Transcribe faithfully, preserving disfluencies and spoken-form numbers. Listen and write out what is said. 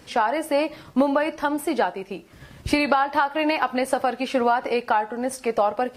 इशारे से मुंबई थम सी जाती थी। श्री बाल ठाकरे ने अपने सफर की शुरुआत एक कार्टूनिस्ट के तौर पर